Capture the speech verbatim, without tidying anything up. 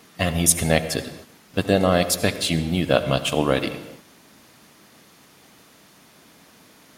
And he's connected. But then I expect you knew that much already.